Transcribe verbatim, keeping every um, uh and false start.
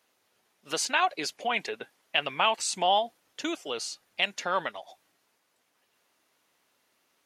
The snout is pointed and the mouth small, toothless, and terminal.